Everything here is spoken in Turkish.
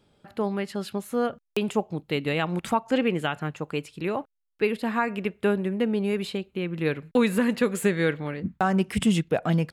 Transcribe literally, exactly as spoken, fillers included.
olmaya çalışması beni çok mutlu ediyor. Yani mutfakları beni zaten çok etkiliyor. Beyrut'a her gidip döndüğümde menüye bir şey ekleyebiliyorum. O yüzden çok seviyorum orayı. Ben de küçücük bir anekdot